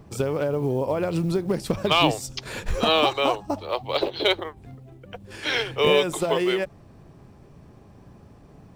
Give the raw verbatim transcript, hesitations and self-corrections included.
Era boa. Olha, ajuda-me como é que tu faz não. isso. Não, não, não. Essa aí é...